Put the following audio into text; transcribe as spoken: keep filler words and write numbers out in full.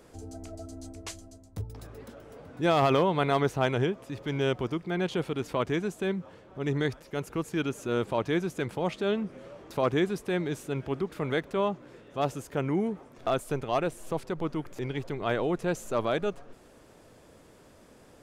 Ja, hallo, mein Name ist Heiner Hild. Ich bin der Produktmanager für das V T-System und ich möchte ganz kurz hier das äh, V T-System vorstellen. Das V T-System ist ein Produkt von Vector, was das Canoe als zentrales Softwareprodukt in Richtung I O-Tests erweitert.